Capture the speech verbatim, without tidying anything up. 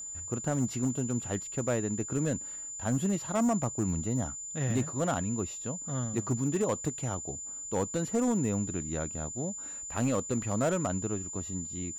그렇다면 지금부터는 좀 잘 지켜봐야 되는데 그러면 단순히 사람만 바꿀 문제냐? 네. 근데 그건 아닌 것이죠. 어. 근데 그분들이 어떻게 하고 또 어떤 새로운 내용들을 이야기하고 당에 어떤 변화를 만들어줄 것인지